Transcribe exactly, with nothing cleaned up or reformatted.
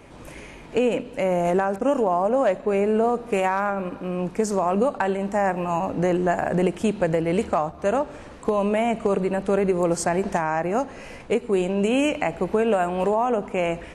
E eh, l'altro ruolo è quello che, ha, mh, che svolgo all'interno del, dell'equipe dell'elicottero come coordinatore di volo sanitario, e quindi ecco, quello è un ruolo che